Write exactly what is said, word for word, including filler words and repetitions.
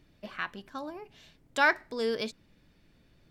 happy color. Dark blue is